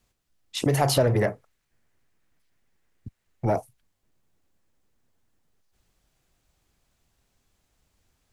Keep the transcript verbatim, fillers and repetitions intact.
مش مدحت شلبي، لا. لا.